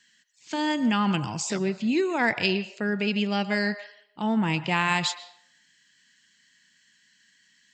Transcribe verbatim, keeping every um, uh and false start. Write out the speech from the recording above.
phenomenal. So if you are a fur baby lover, oh my gosh,